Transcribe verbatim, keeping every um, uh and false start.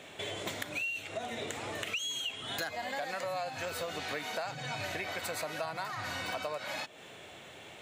ಕನ್ನಡ ರಾಜ್ಯೋತ್ಸವದ ಪ್ರಯುಕ್ತ ಶ್ರೀಕೃಷ್ಣ ಸಂಧಾನ ಅಥವಾ